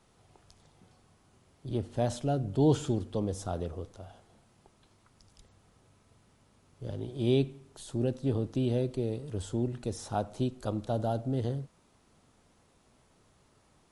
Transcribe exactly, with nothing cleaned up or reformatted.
ये फैसला दो सूरतों में सादिर होता है। यानी एक सूरत ये होती है कि रसूल के साथी कम तादाद में हैं